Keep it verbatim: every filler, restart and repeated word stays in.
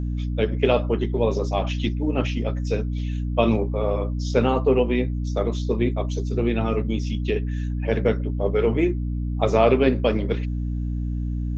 Tak bych rád poděkoval za záštitu naší akce panu senátorovi, starostovi a předsedovi Národní sítě Herbertu Paverovi a zároveň paní vrch